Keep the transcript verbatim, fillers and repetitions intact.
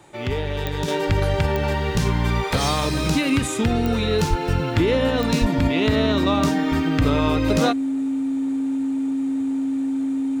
Там, где рисует белым мелом на траве.